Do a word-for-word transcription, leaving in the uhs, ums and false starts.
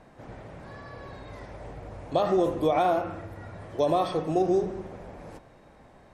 ما هو الدعاء وما حكمه